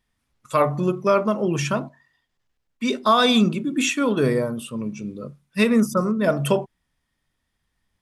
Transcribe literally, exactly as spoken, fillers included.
farklılıklardan oluşan bir ayin gibi bir şey oluyor yani sonucunda. Her insanın yani top